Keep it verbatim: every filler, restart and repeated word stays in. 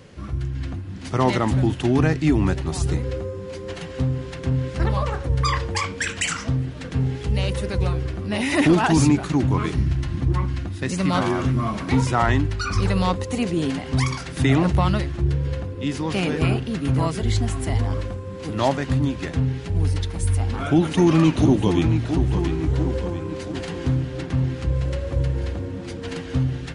Program kulture i umetnosti. Neću da gledam. Ne, kulturni krugovi. Festivali, dizajn. Idemo opet tribine. Film. Da ponovim. Izložbe. T V i video. Pozorišna scena. Nove knjige. Muzička scena. Kulturni krugovi. Kulturni krugovi.